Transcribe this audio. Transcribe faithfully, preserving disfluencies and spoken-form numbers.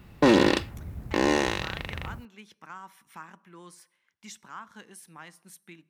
Ordentlich, brav, farblos. Die Sprache ist meistens Bild.